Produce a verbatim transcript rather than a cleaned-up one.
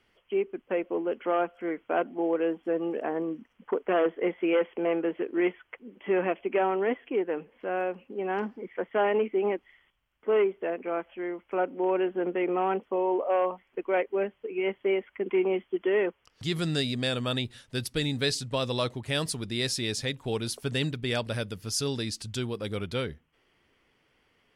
stupid people that drive through floodwaters and, and put those S E S members at risk to have to go and rescue them. So, you know, if I say anything, it's please don't drive through floodwaters and be mindful of the great work that the S E S continues to do. Given the amount of money that's been invested by the local council with the S E S headquarters, for them to be able to have the facilities to do what they got to do.